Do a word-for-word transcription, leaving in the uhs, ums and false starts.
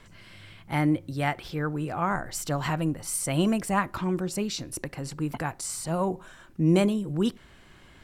And yet here we are still having the same exact conversations because we've got so many weak.